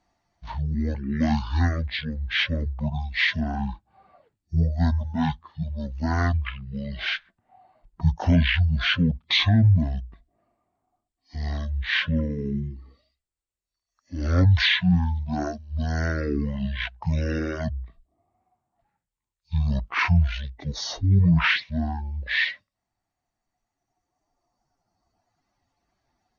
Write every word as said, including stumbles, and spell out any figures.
you want to lay hands on somebody and say, we're going to make you an evangelist because you were so timid. And so, I'm seeing that now as God, you know, chooses the foolish things